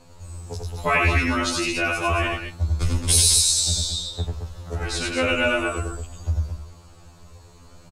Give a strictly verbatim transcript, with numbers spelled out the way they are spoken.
Quite humorous to eat that fly. Alright, so go to